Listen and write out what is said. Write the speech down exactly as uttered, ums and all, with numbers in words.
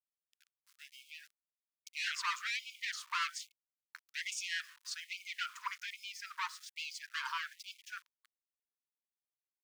Yeah, so I was really guess about legacy M, so you think you got twenty, thirty keys in the process speeds at that high of a temperature?